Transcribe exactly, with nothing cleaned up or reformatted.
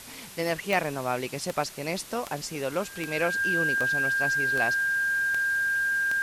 de energía renovable, y que sepas que en esto han sido los primeros y únicos en nuestras islas.